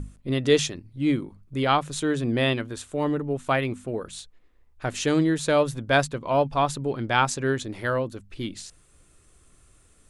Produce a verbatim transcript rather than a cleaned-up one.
In addition, you, the officers and men of this formidable fighting force, have shown yourselves the best of all possible ambassadors and heralds of peace.